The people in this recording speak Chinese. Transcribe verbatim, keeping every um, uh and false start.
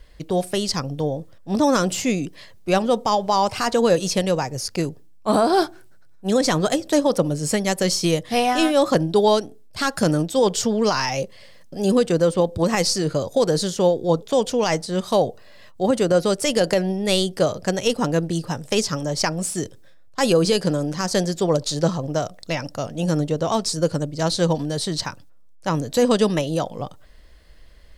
多非常多。我们通常去比方说包包它就会有一千六百个 S K U 啊，你会想说哎，最后怎么只剩下这些、啊、因为有很多它可能做出来你会觉得说不太适合，或者是说我做出来之后我会觉得说这个跟那一个可能 A 款跟 B 款非常的相似，它有一些可能它甚至做了直的横的两个，你可能觉得哦直的可能比较适合我们的市场，这样子最后就没有了。